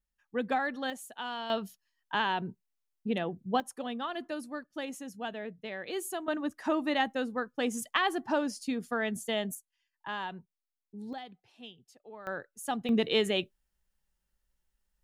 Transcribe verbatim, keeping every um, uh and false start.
regardless of, um, you know, what's going on at those workplaces, whether there is someone with COVID at those workplaces, as opposed to, for instance, um, lead paint or something that is a